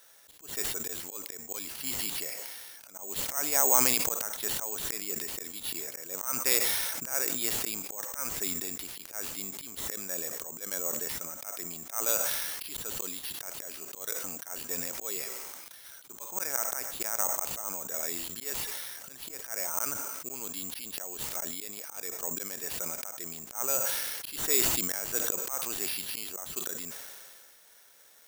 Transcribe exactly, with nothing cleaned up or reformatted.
Puse să dezvolte boli fizice. În Australia, oamenii pot accesa o serie de servicii relevante, dar este important să identificați din timp semnele problemelor de sănătate mentală și să solicitați ajutor în caz de nevoie. După cum relata Chiara Pasano de la S B S, în fiecare an, unul din cinci australieni are probleme de sănătate mentală și se estimează că patruzeci și cinci la sută din